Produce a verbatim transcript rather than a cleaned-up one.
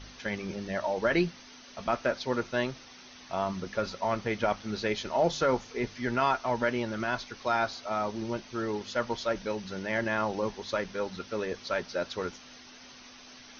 training in there already about that sort of thing, um, because on-page optimization. Also, if you're not already in the master class, uh, we went through several site builds in there now, local site builds, affiliate sites, that sort of thing.